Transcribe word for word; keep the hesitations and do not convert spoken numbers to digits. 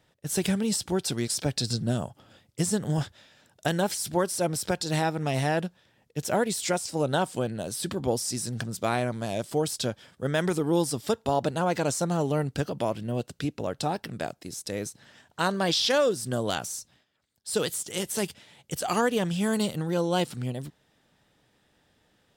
It's like, how many sports are we expected to know? Isn't one, enough sports I'm expected to have in my head? It's already stressful enough when uh, Super Bowl season comes by and I'm uh, forced to remember the rules of football, but now I gotta somehow learn pickleball to know what the people are talking about these days. On my shows, no less. So it's it's like, it's already, I'm hearing it in real life. I'm hearing every